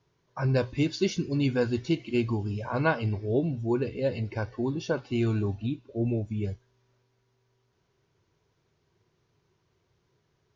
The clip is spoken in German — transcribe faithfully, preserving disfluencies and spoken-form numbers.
An der Päpstlichen Universität Gregoriana in Rom wurde er in Katholischer Theologie promoviert.